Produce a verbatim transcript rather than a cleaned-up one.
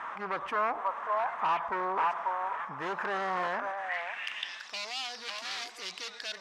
जी बच्चों, आप देख रहे हैं एक एक कर